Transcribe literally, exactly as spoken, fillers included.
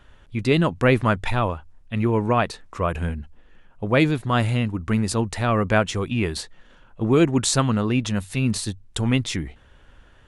"You dare not brave my power, and you are right," cried Herne. "A wave of my hand would bring this old tower about your ears. A word would summon a legion of fiends to torment you."